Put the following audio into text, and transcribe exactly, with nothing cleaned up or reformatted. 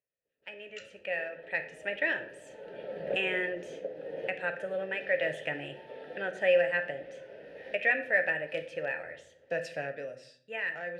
I needed to go practice my drums, and I popped a little microdose gummy, and I'll tell you what happened. I drummed for about a good two hours. That's fabulous. Yeah. I was